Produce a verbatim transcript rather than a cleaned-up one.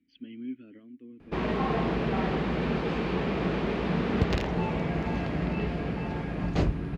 This may move around though. But